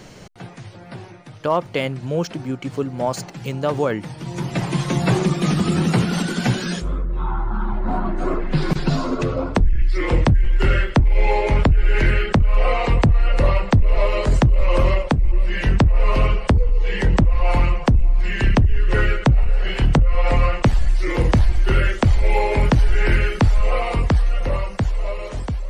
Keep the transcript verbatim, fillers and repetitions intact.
Top ten most beautiful mosques in the world.